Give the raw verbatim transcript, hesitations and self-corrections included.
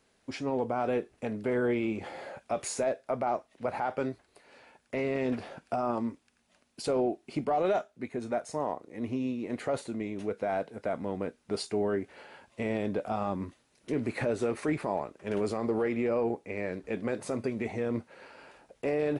emotional about it and very upset about what happened. And um, so he brought it up because of that song, and he entrusted me with that at that moment, the story, and um, because of Free Fallin', and it was on the radio, and it meant something to him. And